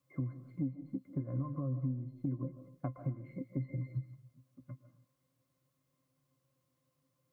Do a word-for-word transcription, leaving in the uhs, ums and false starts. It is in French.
Choix stylistique de la Lamborghini Silhouette après l'échec de celle-ci.